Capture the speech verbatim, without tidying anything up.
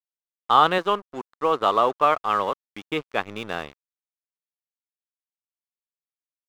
আন এজন পুত্ৰ জালাউকাৰ আঁৰত বিশেষ কাহিনী নাই।